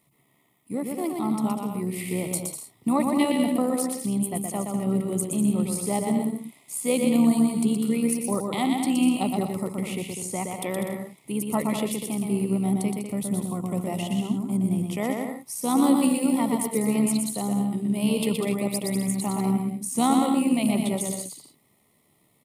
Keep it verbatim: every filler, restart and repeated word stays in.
You're feeling on top of your shit. North node in the first means that south node was in your seventh, signaling decrease or emptying of your partnership sector. These partnerships can be romantic, personal, or professional in nature. Some of you have experienced some major breakups during this time. Some of you may have just